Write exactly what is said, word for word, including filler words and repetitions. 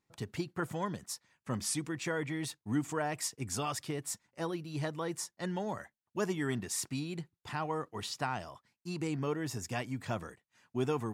to peak performance, from superchargers, roof racks, exhaust kits, L E D headlights, and more. Whether you're into speed, power, or style, eBay Motors has got you covered. With over